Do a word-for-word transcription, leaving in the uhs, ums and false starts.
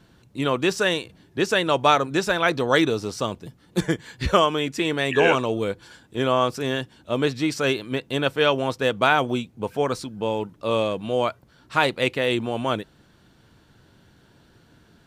You know, this ain't this ain't no bottom. This ain't like the Raiders or something. You know what I mean? Team ain't going yeah. nowhere. You know what I'm saying? Uh, Miss G say N F L wants that bye week before the Super Bowl, uh, more hype, a k a more money.